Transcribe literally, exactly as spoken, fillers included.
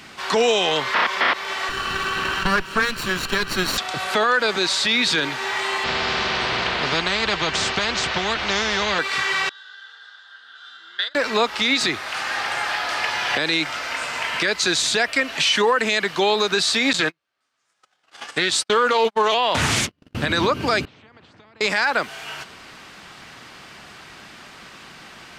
goal. Art Francis gets his third of the season. The native of Spenceport, New York. Made it look easy. And he gets his second shorthanded goal of the season. His third overall. And it looked like Šemić thought he had him.